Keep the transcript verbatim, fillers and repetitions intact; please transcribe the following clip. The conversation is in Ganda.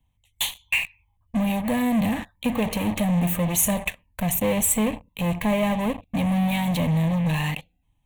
Mu Uganda, Equity eyita mu bifo bisatu: Kasese, e Kayabwe ne mu Nnyanja Nalubaale.